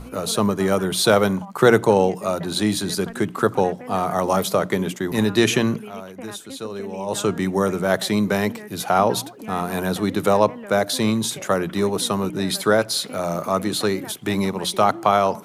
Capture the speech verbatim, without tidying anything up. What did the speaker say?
uh, some of the other seven critical uh, diseases that could cripple uh, our livestock industry. In addition, uh, this facility will also be where the vaccine bank is housed. Uh, and as we develop vaccines to try to deal with some of these threats, uh, obviously being able to stockpile